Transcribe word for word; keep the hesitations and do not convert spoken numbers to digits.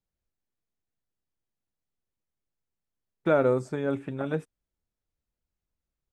Claro, sí, al final es...